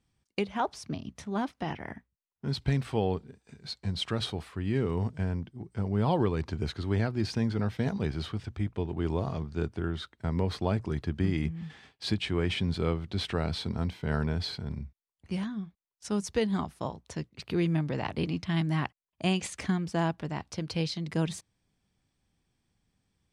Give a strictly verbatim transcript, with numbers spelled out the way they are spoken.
It helps me to love better. It's painful and stressful for you, and we all relate to this because we have these things in our families. It's with the people that we love that there's uh, most likely to be mm-hmm. situations of distress and unfairness. And yeah, so it's been helpful to remember that anytime that angst comes up or that temptation to go to